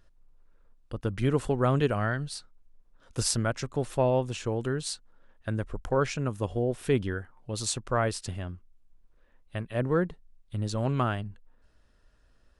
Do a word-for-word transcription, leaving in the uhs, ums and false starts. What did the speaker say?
But the beautiful rounded arms, the symmetrical fall of the shoulders, and the proportion of the whole figure was a surprise to him. And Edward, in his own mind,